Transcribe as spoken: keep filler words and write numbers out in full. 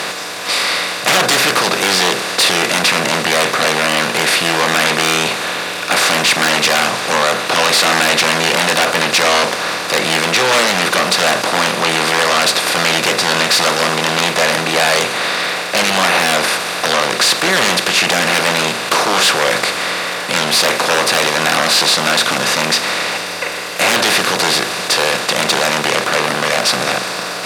How difficult is it to enter an M B A program if you were maybe a French major or a poli-sci major and you ended up in a job that you've enjoyed and you've gotten to that point where you've realised, for me to get to the next level I'm going to need that M B A, and you might have a lot of experience but you don't have any coursework in, say, qualitative analysis and those kind of things. How difficult is it to, to enter that M B A program without some of that?